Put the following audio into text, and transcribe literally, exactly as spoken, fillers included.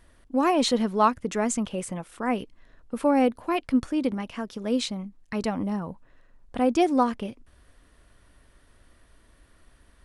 Why I should have locked the dressing case in a fright before I had quite completed my calculation, I don't know, but I did lock it.